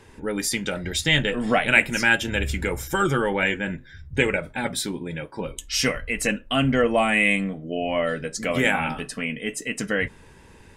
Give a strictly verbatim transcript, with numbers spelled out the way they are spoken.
really seem to understand it. Right. And I can imagine that if you go further away, then they would have absolutely no clue. Sure. It's an underlying war that's going yeah. on between. It's it's a very